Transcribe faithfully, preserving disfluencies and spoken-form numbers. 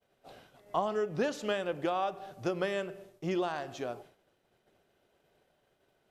Honor this man of God, the man Elijah.